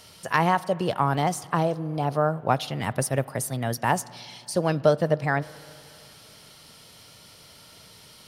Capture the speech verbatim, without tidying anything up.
I have to be honest, I have never watched an episode of Chrisley Knows Best. So when both of the parents